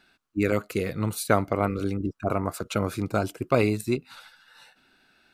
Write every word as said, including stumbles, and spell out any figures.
dire: "Okay, non stiamo parlando dell'Inghilterra, ma facciamo finta altri paesi"